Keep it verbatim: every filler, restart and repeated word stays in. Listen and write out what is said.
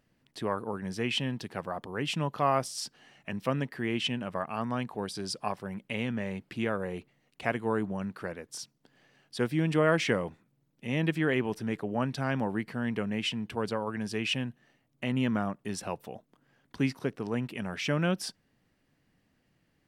to our organization to cover operational costs and fund the creation of our online courses offering A M A P R A Category one credits. So if you enjoy our show, and if you're able to make a one-time or recurring donation towards our organization, any amount is helpful. Please click the link in our show notes.